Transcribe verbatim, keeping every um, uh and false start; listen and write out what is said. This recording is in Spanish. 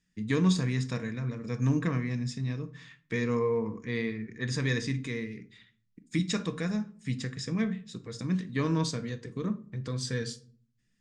Yo no sabía esta regla, la verdad nunca me habían enseñado, pero eh, él sabía decir que ficha tocada, ficha que se mueve, supuestamente. Yo no sabía, te juro. Entonces...